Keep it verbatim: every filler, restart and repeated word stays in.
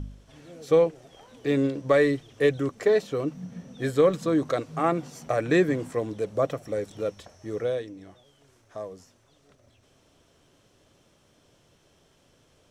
So in, by education is also you can earn a living from the butterflies that you rear in your house.